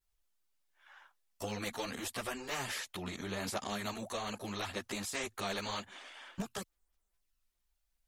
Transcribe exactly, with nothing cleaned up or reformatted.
Kolmikon ystävä Nash tuli yleensä aina mukaan, kun lähdettiin seikkailemaan, mutta